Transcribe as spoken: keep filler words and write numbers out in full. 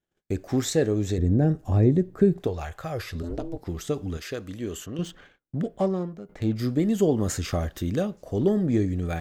Ve Coursera üzerinden aylık kırk dolar karşılığında bu kursa ulaşabiliyorsunuz. Bu alanda tecrübeniz olması şartıyla Columbia Üniversitesi